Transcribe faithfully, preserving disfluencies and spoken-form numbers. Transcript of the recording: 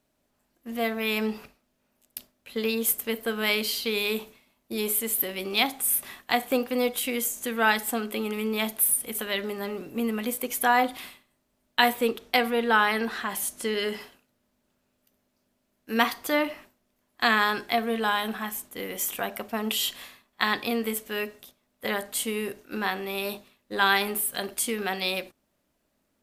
very pleased with the way she uses the vignettes. I think when you choose to write something in vignettes, it's a very minim minimalistic style. I think every line has to matter and every line has to strike a punch. And in this book there are too many lines and too many